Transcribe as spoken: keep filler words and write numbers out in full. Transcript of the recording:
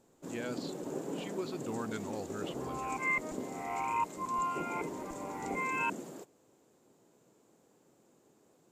Yes, she was adorned in all her splendor.